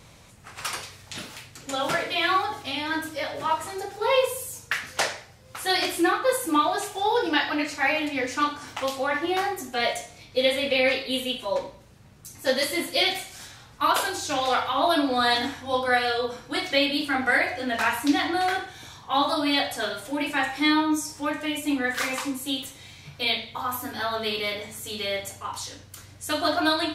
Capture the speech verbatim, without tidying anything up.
Lower it down and it locks into place. So it's not the smallest fold. You might want to try it in your trunk beforehand, but it is a very easy fold. So this is it. Awesome stroller, all in one. Will grow with baby from birth in the bassinet mode all the way up to forty-five pounds, forward-facing, rear-facing seats in an awesome elevated seated option. So click on the link